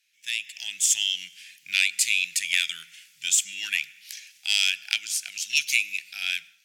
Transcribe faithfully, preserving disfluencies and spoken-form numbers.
think on Psalm nineteen together this morning. Uh, I was I was looking uh,